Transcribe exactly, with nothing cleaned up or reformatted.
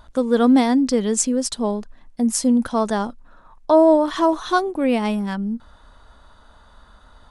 The little man did as he was told, and soon called out, "Oh, how hungry I am!"